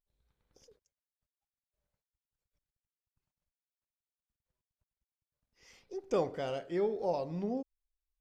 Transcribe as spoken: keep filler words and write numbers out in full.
Então, cara, eu, ó, no